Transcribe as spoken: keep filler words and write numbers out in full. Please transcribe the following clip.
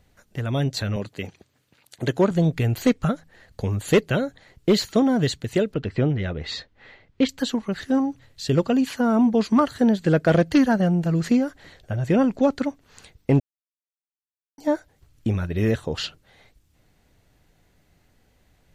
de la Mancha Norte. Recuerden que en Cepa, con Z, es Zona de Especial Protección de Aves. Esta subregión se localiza a ambos márgenes de la carretera de Andalucía, la Nacional cuatro, entre España y Madridejos.